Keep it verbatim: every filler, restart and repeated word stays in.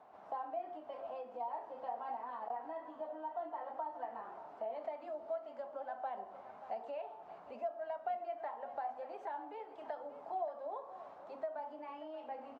Sambil kita adjust dekat mana? Ha, Ratna tiga puluh lapan tak lepas Ratna. Saya tadi ukur tiga puluh lapan. Okey? tiga puluh lapan dia tak lepas. Jadi sambil kita ukur tu, kita bagi naik, bagi